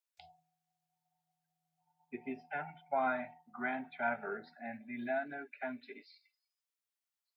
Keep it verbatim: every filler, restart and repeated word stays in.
It is owned by Grand Traverse and Delano counties.